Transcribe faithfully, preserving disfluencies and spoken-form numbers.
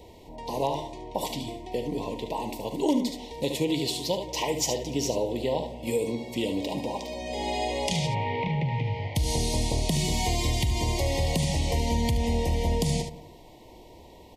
Aber auch die werden wir heute beantworten. Und natürlich ist unser teilzeitige Saurier Jürgen wieder mit an Bord.